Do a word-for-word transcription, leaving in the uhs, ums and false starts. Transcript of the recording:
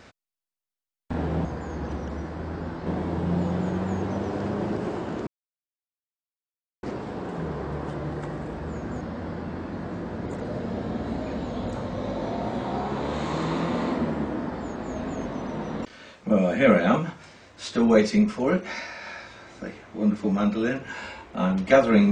Well, here I am, still waiting for it, the wonderful mandolin. I'm gathering